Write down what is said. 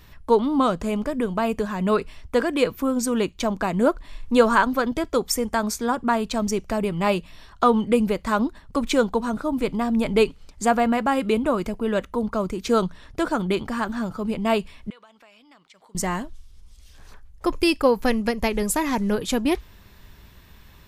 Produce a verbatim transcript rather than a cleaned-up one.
cũng mở thêm các đường bay từ Hà Nội tới các địa phương du lịch trong cả nước. Nhiều hãng vẫn tiếp tục xin tăng slot bay trong dịp cao điểm này. Ông Đinh Việt Thắng, Cục trưởng Cục Hàng không Việt Nam nhận định, giá vé máy bay biến đổi theo quy luật cung cầu thị trường. Tôi khẳng định các hãng hàng không hiện nay đều bán vé nằm trong khung giá. Công ty Cổ phần Vận tải Đường sắt Hà Nội cho biết,